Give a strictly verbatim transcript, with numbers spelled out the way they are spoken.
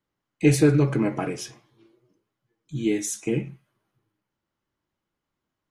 Eso es lo que me parece. ¿Y es que?